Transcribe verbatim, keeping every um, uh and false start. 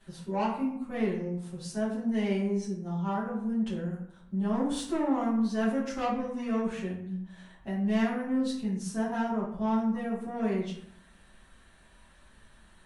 This rocking cradle for seven days in the heart of winter, no storms ever trouble the ocean, and mariners can set out upon their voyage